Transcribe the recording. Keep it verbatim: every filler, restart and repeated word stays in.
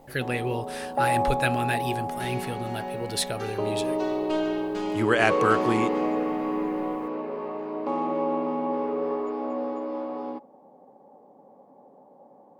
record label uh, and put them on that even playing field and let people discover their music. You were at Berklee.